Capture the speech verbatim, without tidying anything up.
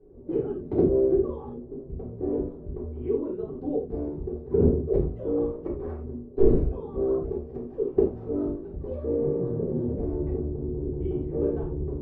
别问那么多。一群笨蛋！